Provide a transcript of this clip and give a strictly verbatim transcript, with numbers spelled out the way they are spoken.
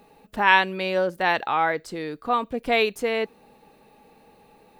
plan meals that are too complicated.